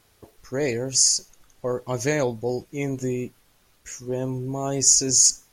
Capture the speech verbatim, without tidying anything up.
Prayers are available in the premises.